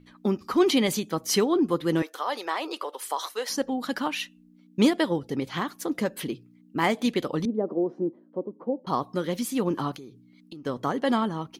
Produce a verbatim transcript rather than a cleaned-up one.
Und kommst in eine Situation, wo du eine neutrale Meinung oder Fachwissen brauchen kannst? Wir beraten mit Herz und Köpfli. Melde dich bei der Olivia Grossen von der Co-Partner Revision A G in der Dalbenanlage